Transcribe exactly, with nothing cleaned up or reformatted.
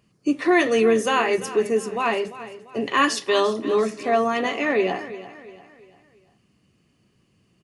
He currently resides with his wife in Asheville, North Carolina area.